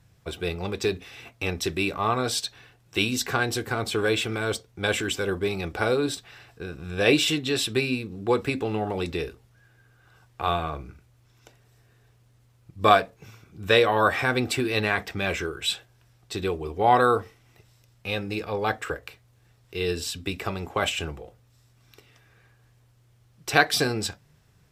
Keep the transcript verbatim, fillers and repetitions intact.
was being limited. And to be honest, these kinds of conservation me- measures that are being imposed, they should just be what people normally do. Um, but they are having to enact measures to deal with water, and the electric is becoming questionable. Texans